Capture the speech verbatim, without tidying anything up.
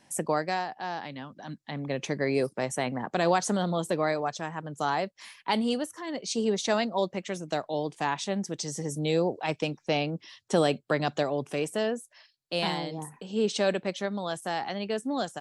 Gorga. Uh, I know I'm, I'm going to trigger you by saying that, but I watched some of the Melissa Gorga Watch What Happens Live, and he was kind of, she, he was showing old pictures of their old fashions, which is his new, I think, thing to like bring up their old faces. And oh, yeah. he showed a picture of Melissa, and then he goes, Melissa,